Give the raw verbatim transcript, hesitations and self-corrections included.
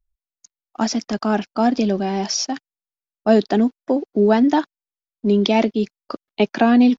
Aseta kaart kaardilugejasse, vajuta nuppu Uuenda ning järgi ekraanil